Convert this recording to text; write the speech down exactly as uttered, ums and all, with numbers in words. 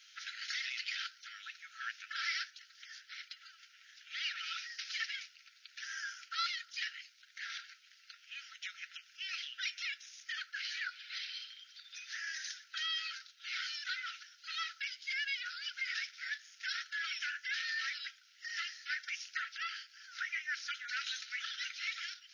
Stop it!